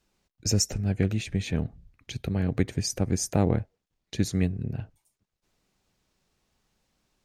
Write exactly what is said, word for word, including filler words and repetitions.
Zastanawialiśmy się, czy to mają być wystawy stałe, czy zmienne.